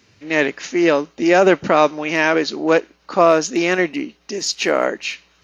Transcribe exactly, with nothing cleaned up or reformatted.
magnetic field. The other problem we have is what caused the energy discharge.